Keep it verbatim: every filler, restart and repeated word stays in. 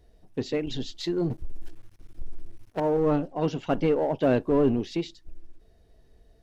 besættelsestiden, og øh, også fra det år, der er gået nu sidst.